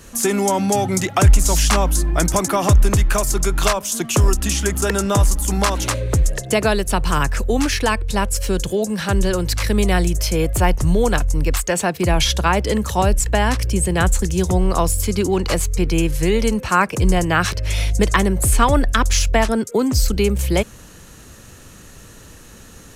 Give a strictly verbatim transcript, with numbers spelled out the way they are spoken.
zehn Uhr am Morgen, die Alkis auf Schnaps. Ein Punker hat in die Kasse gegrapscht. Security schlägt seine Nase zu Marsch. Der Görlitzer Park, Umschlagplatz für Drogenhandel und Kriminalität. Seit Monaten gibt es deshalb wieder Streit in Kreuzberg. Die Senatsregierung aus C D U und S P D will den Park in der Nacht mit einem Zaun absperren und zudem Flecken.